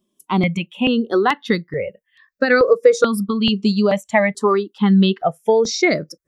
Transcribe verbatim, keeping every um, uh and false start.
and a decaying electric grid. Federal officials believe the U S territory can make a full shift